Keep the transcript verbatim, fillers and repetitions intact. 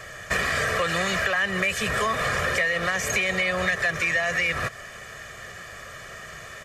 con un Plan México que además tiene una cantidad de